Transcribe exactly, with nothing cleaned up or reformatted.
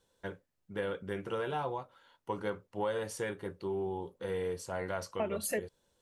de- dentro del agua, porque puede ser que tú eh, salgas con Claro, los se, pies.